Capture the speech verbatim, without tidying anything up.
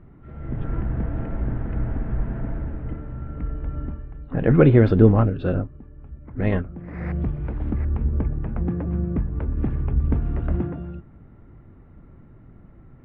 God, everybody here has a dual monitor setup. Man.